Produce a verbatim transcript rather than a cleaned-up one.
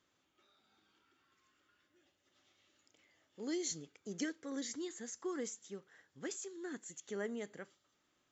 лыжник идет по лыжне со скоростью восемнадцать километров